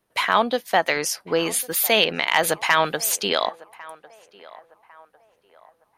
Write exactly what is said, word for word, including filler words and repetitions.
pound of feathers weighs the same as a pound of steel.